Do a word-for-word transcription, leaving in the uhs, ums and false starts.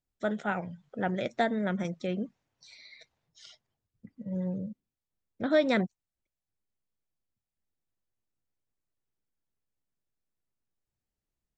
văn phòng, làm lễ tân, làm hành chính. Ừ, nó hơi nhàm.